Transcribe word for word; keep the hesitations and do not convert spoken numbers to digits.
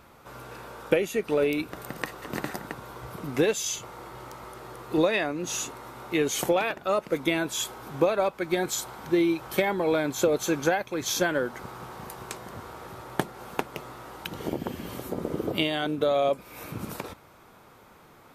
Basically, this lens is flat up against, butt up against the camera lens, so it's exactly centered. And uh,